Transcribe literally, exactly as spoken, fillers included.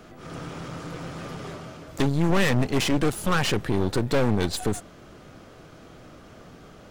The U N issued a flash appeal to donors for